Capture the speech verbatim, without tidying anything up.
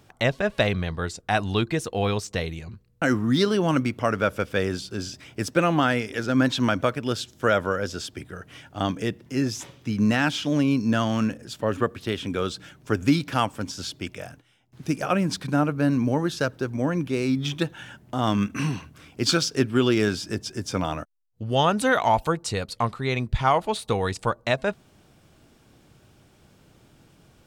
F F A members at Lucas Oil Stadium. I really want to be part of F F A. Is, is it's been on my, as I mentioned, my bucket list forever as a speaker. Um, it is the nationally known, as far as reputation goes, for the conference to speak at. The audience could not have been more receptive, more engaged. Um, it's just, it really is, it's it's an honor. Wanzer offered tips on creating powerful stories for F F A